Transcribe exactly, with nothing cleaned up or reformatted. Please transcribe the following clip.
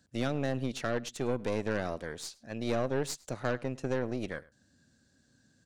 The young men he charged to obey their elders, and the elders to hearken to their leader.